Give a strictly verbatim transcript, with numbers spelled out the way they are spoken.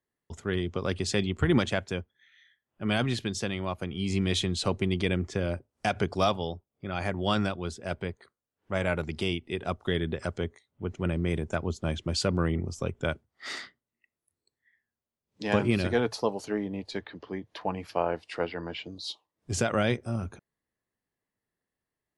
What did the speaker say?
three, but like I said, you pretty much have to. I mean, I've just been sending him off on easy missions, hoping to get him to epic level. You know, I had one that was epic right out of the gate. It upgraded to epic with when I made it. That was nice. My submarine was like that. Yeah, but, you know, to get it to level three, you need to complete twenty-five treasure missions. Is that right? Oh, God.